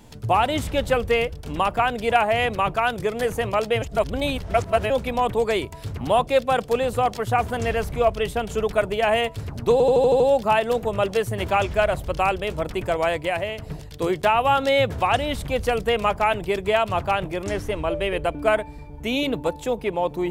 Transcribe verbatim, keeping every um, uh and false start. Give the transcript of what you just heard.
बारिश के चलते मकान गिरा है। मकान गिरने से मलबे में बच्चों की मौत हो गई। मौके पर पुलिस और प्रशासन ने रेस्क्यू ऑपरेशन शुरू कर दिया है। दो घायलों को मलबे से निकालकर अस्पताल में भर्ती करवाया गया है। तो इटावा में बारिश के चलते मकान गिर गया। मकान गिरने से मलबे में दबकर तीन बच्चों की मौत हुई।